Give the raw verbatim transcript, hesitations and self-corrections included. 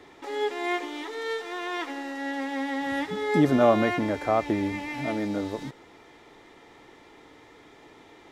Even though I'm making a copy, I mean, the